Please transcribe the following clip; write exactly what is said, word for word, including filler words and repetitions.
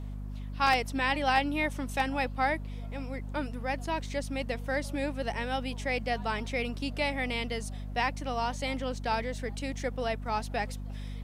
Hi, it's Maddie Lyden here from Fenway Park, and we're, um, the Red Sox just made their first move of the M L B trade deadline, trading Kike Hernandez back to the Los Angeles Dodgers for two triple A prospects.